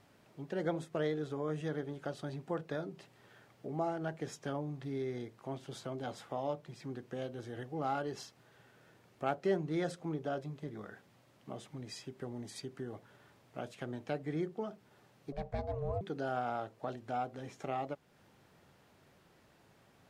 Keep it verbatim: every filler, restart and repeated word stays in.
Entregamos para eles hoje reivindicações importantes, uma na questão de construção de asfalto em cima de pedras irregulares, para atender as comunidades do interior. Nosso município é um município praticamente agrícola e depende muito da qualidade da estrada.